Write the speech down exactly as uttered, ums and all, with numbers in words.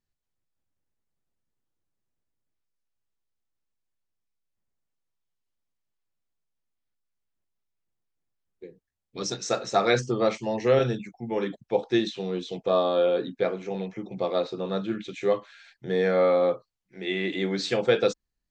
Ok. Bon, ça, ça- ça reste vachement jeune et du coup, bon, les coups portés, ils sont, ils sont pas euh, hyper durs non plus comparé à ceux d'un adulte, tu vois. Mais, euh, mais et aussi, en fait, à